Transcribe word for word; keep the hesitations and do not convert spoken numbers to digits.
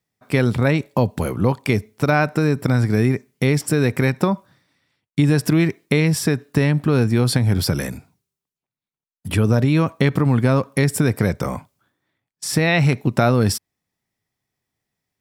aquel rey o pueblo que trate de transgredir este decreto y destruir ese templo de Dios en Jerusalén. Yo, Darío, he promulgado este decreto. Sea ejecutado este